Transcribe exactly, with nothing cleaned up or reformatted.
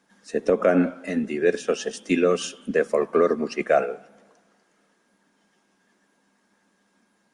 Se tocan en diversos estilos de folclore musical.